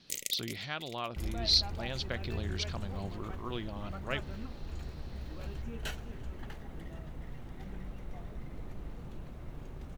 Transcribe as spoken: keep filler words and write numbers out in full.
So you had a lot of these land speculators coming over early on, right?